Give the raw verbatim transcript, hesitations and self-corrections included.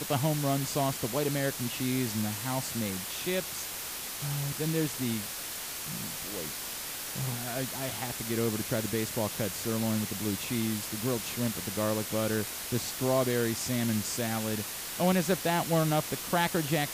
with the home run sauce, the white American cheese, and the house-made chips. Uh, then there's the, oh boy, oh, I, I have to get over to try the baseball-cut sirloin with the blue cheese, the grilled shrimp with the garlic butter, the strawberry salmon salad. Oh, and as if that weren't enough, the Cracker Jack